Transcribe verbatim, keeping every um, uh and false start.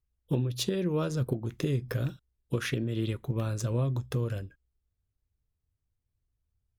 Omuceeri waaza kuguteeka oshemereire kubanza waagutoorana.